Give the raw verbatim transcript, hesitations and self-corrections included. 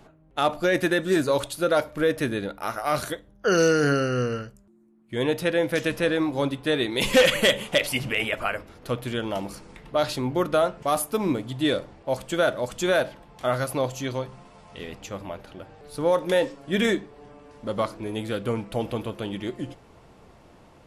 Upgrade edebiliriz. Okçuları upgrade edelim. Ah ah. Iıı. Yöneterim, fetheterim, kondiklerim. Hepsini ben yaparım. Totürüyor namık. Bak şimdi buradan bastım mı gidiyor. Okçu ver, okçu ver. Arkasına okçuyu koy. Evet, çok mantıklı. Swordman yürü. Bak ne, ne güzel ton ton ton ton yürüyor.